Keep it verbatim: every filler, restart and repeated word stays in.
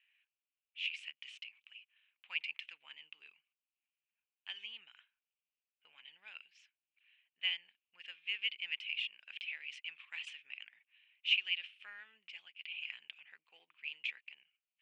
she said distinctly, pointing to the one in blue. Alima, the one in rose. Then, with a vivid imitation of Terry's impressive manner, she laid a firm, delicate hand on her gold-green jerkin.